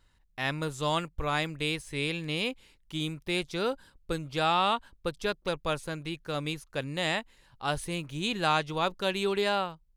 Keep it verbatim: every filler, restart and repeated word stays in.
Amazon prime day sale ने कीमतें च पंजाह्-पच्हत्तर परसैंट दी कमी कन्नै असें गी लाजवाब करी ओड़ेआ।